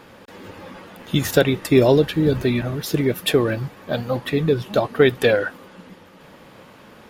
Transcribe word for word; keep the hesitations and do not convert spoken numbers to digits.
He studied theology at the University of Turin and obtained his doctorate there.